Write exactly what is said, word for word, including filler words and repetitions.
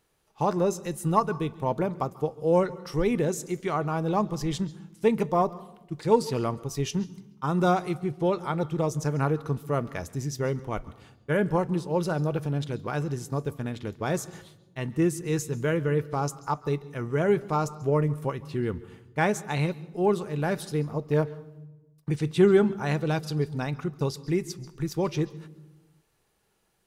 Hodlers, it's not a big problem, but for all traders, if you are now in a long position, think about to close your long position under, if we fall under two thousand seven hundred confirmed, guys. This is very important. Very important is also, I'm not a financial advisor, this is not a financial advice, and this is a very, very fast update, a very fast warning for Ethereum. Guys, I have also a live stream out there with Ethereum. I have a live stream with nine cryptos. Please, please watch it.